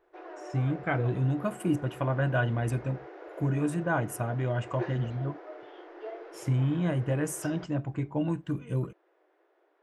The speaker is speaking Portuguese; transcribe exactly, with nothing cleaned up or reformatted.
Sim, cara, eu nunca fiz, pra te falar a verdade, mas eu tenho curiosidade, sabe? Eu acho que qualquer dia eu... Sim, é interessante, né? Porque como tu, eu,